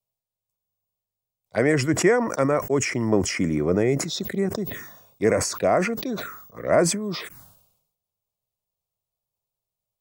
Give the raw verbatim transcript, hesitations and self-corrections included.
А между тем она очень молчалива на эти секреты и расскажет их, разве уж